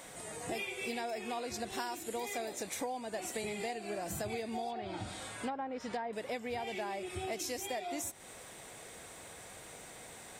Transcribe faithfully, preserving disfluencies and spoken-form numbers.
you know, acknowledge the past, but also it's a trauma that's been embedded with us. So we are mourning, not only today, but every other day. It's just that this